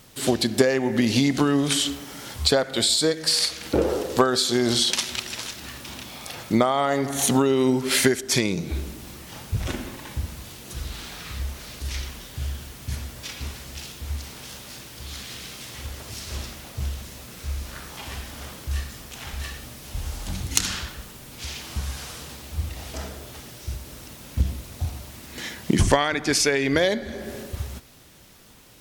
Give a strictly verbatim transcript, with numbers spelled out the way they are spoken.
For today will be Hebrews chapter six, verses nine through fifteen. You find it, just say amen.